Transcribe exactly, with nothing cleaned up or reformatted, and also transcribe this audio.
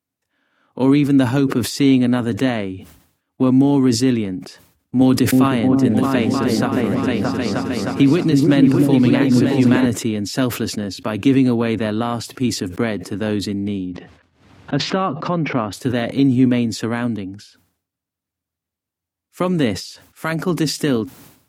or even the hope of seeing another day, were more resilient, more defiant in the face of suffering. He witnessed men performing acts of humanity and selflessness by giving away their last piece of bread to those in need, a stark contrast to their inhumane surroundings. From this, Frankl distilled